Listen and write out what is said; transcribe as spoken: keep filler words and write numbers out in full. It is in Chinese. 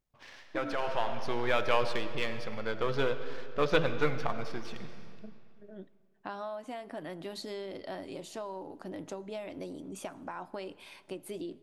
要交房租、要交水电什么的，都是都是很正常的事情。嗯，然后现在可能就是呃，也受可能周边人的影响吧，会给自己